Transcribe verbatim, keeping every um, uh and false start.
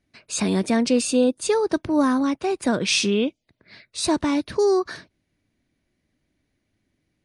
想要将这些旧的布娃娃带走时，小白兔